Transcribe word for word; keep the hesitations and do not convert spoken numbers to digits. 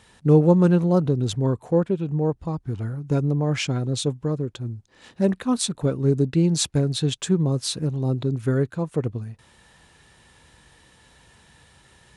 No woman in London is more courted and more popular than the Marchioness of Brotherton, and consequently the Dean spends his two months in London very comfortably.